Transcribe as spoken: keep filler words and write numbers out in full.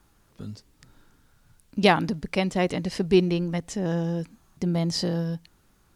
Punt. Ja, de bekendheid en de verbinding met uh, de mensen